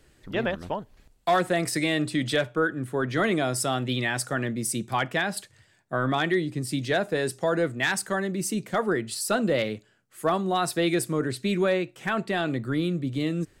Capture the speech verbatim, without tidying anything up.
Yeah, man, it's fun. Our thanks again to Jeff Burton for joining us on the NASCAR and N B C podcast. A reminder, you can see Jeff as part of NASCAR and N B C coverage Sunday from Las Vegas Motor Speedway. Countdown to Green begins